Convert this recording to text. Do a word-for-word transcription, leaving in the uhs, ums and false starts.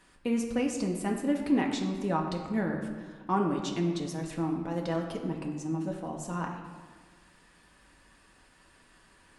It is placed in sensitive connection with the optic nerve, on which images are thrown by the delicate mechanism of the false eye.